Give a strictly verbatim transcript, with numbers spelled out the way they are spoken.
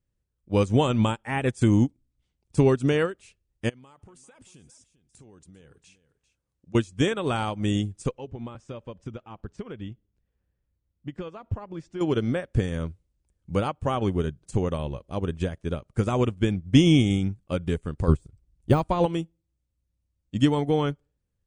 was, one, my attitude towards marriage and my perceptions towards marriage, which then allowed me to open myself up to the opportunity, because I probably still would have met Pam, but I probably would have tore it all up. I would have jacked it up because I would have been being a different person. Y'all follow me? You get where I'm going?